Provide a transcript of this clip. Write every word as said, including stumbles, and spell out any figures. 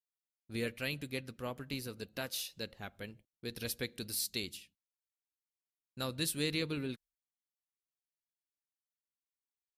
We are trying to get the properties of the touch that happened with respect to the stage. Now this variable will